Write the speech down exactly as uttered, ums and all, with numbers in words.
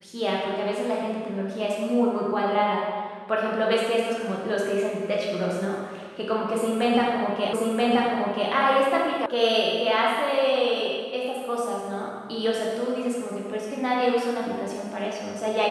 Porque a veces la gente de tecnología es muy, muy cuadrada. Por ejemplo, ves que estos como los que dicen Tech Bros, ¿no? Que como que se inventan como que, se inventan como que, ah, esta aplicación que, que hace estas cosas, ¿no? Y, o sea, tú dices como que, pero es que nadie usa una aplicación para eso. O sea, ya